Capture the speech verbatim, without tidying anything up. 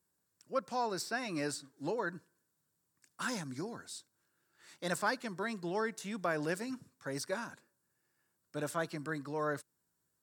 What Paul is saying is, Lord, I am yours. And if I can bring glory to you by living, praise God. But if I can bring glory